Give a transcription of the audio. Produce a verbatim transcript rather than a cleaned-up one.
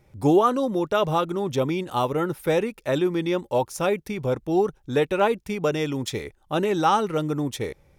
ગોવાનું મોટાભાગનું જમીન આવરણ ફેરિક એલ્યુમિનિયમ ઓક્સાઇડથી ભરપૂર લેટરાઇટથી બનેલું છે અને લાલ રંગનું છે.